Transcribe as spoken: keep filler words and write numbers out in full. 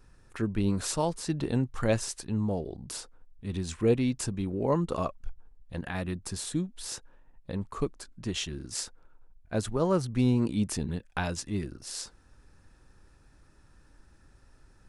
After being salted and pressed in molds, it is ready to be warmed up and added to soups and cooked dishes, as well as being eaten as is.